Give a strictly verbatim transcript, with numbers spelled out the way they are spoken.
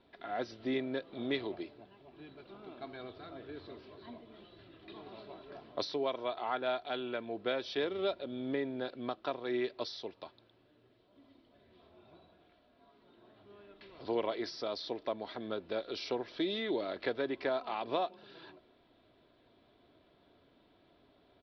عز الدين ميهوبي. الصور على المباشر من مقر السلطة. حضور رئيس السلطة محمد الشرفي وكذلك أعضاء